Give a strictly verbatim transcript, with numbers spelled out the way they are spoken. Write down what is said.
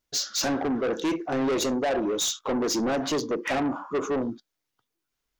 s'han convertit en llegendàries, com les imatges de Camp Profund.